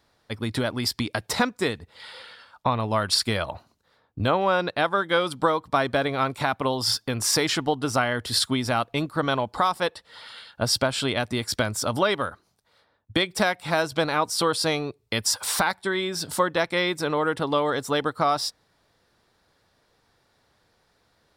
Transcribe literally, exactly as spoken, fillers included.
likely to at least be attempted on a large scale. No one ever goes broke by betting on capital's insatiable desire to squeeze out incremental profit, especially at the expense of labor. Big tech has been outsourcing its factories for decades in order to lower its labor costs.